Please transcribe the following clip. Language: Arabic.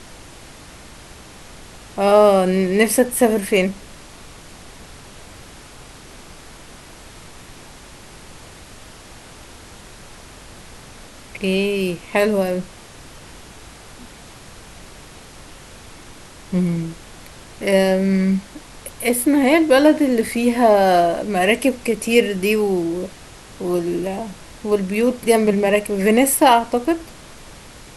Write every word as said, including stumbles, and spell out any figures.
اه، نفسك تسافر فين؟ اوكي، حلو اوي. مم. أم... اسمها هي البلد اللي فيها مراكب كتير دي و... وال... والبيوت جنب المراكب، فينيسا اعتقد.